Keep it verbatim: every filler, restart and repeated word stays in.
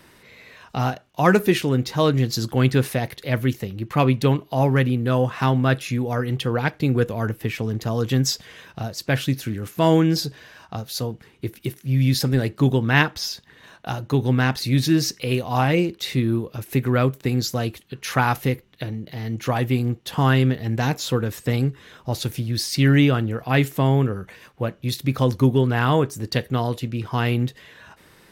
Uh, artificial intelligence is going to affect everything. You probably don't already know how much you are interacting with artificial intelligence, uh, especially through your phones. Uh, so if, if you use something like Google Maps, uh, Google Maps uses A I to uh, figure out things like traffic and, and driving time and that sort of thing. Also, if you use Siri on your iPhone, or what used to be called Google Now, it's the technology behind